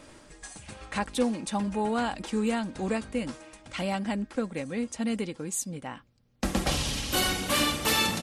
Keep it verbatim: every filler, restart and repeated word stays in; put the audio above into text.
각종 정보와 교양, 오락 등 다양한 프로그램을 전해드리고 있습니다.